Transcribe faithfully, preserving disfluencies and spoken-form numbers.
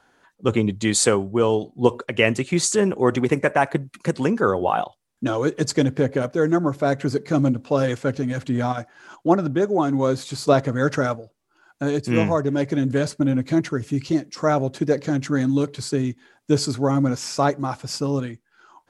looking to do so will look again to Houston, or do we think that that could, could linger a while? No, it, it's going to pick up. There are a number of factors that come into play affecting F D I. One of the big one was just lack of air travel. Uh, it's mm. real hard to make an investment in a country if you can't travel to that country and look to see, this is where I'm going to site my facility.